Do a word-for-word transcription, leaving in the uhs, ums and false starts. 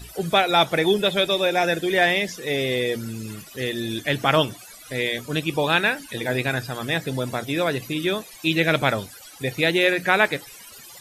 un par, la pregunta sobre todo de la tertulia es eh, el, el parón. Eh, un equipo gana, el Cádiz gana en San Mamés, hace un buen partido, Vallecillo, y llega el parón. Decía ayer Cala que